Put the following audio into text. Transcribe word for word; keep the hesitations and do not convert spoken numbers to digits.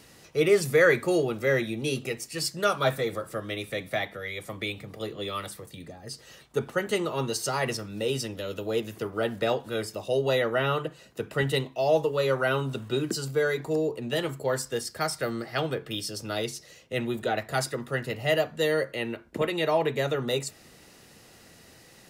It is very cool and very unique. It's just not my favorite from Minifig Factory, if I'm being completely honest with you guys. The printing on the side is amazing, though. The way that the red belt goes the whole way around, the printing all the way around the boots is very cool. And then, of course, this custom helmet piece is nice. And we've got a custom printed head up there, and putting it all together makes...